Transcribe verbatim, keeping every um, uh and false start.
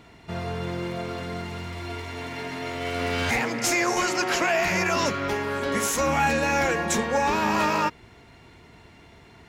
Empty was the cradle before I learned to walk.